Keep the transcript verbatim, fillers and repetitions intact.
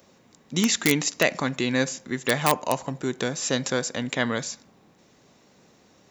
These screens stack containers with the help of computers sensors and cameras